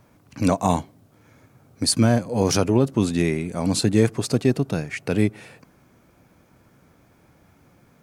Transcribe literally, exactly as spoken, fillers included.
No a my jsme o řadu let později a ono se děje v podstatě totéž. Tady